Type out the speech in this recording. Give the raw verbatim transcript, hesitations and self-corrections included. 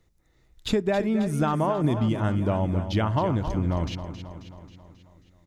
که در این زمان بی اندام و جهان خوناشام